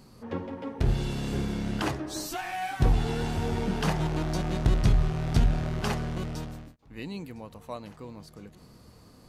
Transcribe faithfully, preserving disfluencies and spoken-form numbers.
Vieningi motofanai Kaunas kolektyvas.